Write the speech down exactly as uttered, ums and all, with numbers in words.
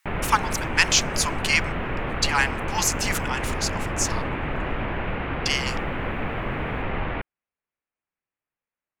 Anfangen uns mit Menschen zu umgeben, die einen positiven Einfluss auf uns haben. Die